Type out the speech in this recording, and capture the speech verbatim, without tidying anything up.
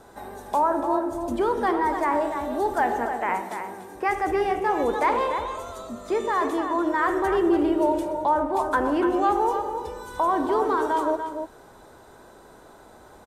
और वो जो करना चाहे वो कर सकता है। क्या कभी ऐसा होता है जिस आदमी को नागमणि मिली हो और वो अमीर हुआ हो और जो मांगा हो